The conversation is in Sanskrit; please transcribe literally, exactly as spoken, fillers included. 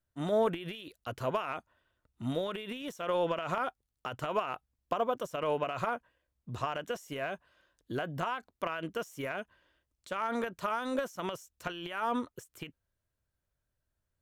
मोरिरी अथवा मोरिरीसरोवरः अथवा पर्वतसरोवरः भारतस्य लद्दाख् प्रान्तस्य चाङ्गथाङ्गसमस्थल्यां स्थितः।